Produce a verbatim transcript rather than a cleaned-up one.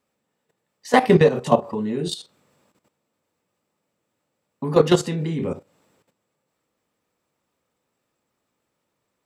Second bit of topical news. We've got Justin Bieber.